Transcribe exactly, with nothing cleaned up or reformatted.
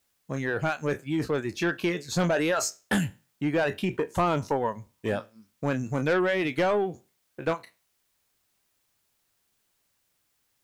when you're hunting with youth, whether it's your kids or somebody else, you got to keep it fun for them. Yeah. When when they're ready to go, don't